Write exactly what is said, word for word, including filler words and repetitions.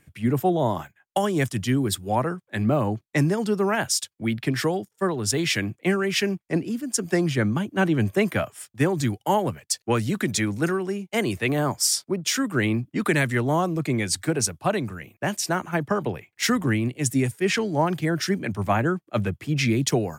beautiful lawn. All you have to do is water and mow, and they'll do the rest. Weed control, fertilization, aeration, and even some things you might not even think of. They'll do all of it, while you can do literally anything else. With TruGreen, you can have your lawn looking as good as a putting green. That's not hyperbole. TruGreen is the official lawn care treatment provider of the P G A Tour.